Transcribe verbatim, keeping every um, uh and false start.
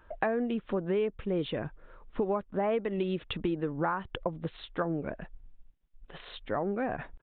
only for their pleasure, for what they believe to be the right of the stronger. The stronger?